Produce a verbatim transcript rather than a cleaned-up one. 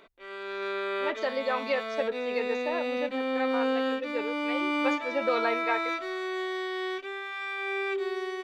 मैं चली जाऊँगी अच्छे बच्ची के जैसे, मुझे धक्का मारने की भी ज़रूरत नहीं, बस मुझे दो लाइन गा के